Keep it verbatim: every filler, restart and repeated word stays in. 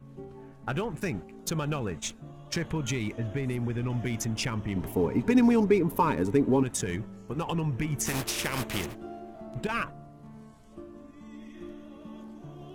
I don't think, to my knowledge, Triple G has been in with an unbeaten champion before. He's been in with unbeaten fighters, I think one or two, but not an unbeaten champion. That